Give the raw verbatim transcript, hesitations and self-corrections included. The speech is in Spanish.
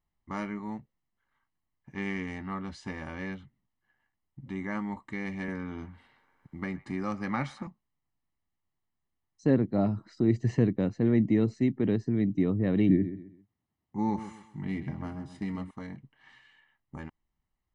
embargo, eh, no lo sé, a ver, digamos que es el veintidós de marzo. Cerca, estuviste cerca. Es el veintidós, sí, pero es el veintidós de abril. Uf, mira, más encima fue. Bueno.